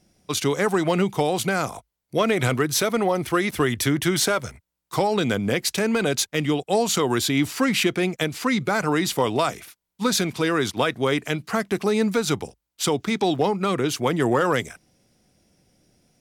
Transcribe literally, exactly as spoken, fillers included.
To everyone who calls now. one eight hundred seven one three three two two seven. Call in the next ten minutes and you'll also receive free shipping and free batteries for life. Listen Clear is lightweight and practically invisible, so people won't notice when you're wearing it.